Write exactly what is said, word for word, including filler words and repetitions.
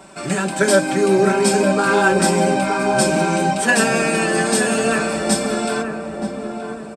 Mentre più rimani di te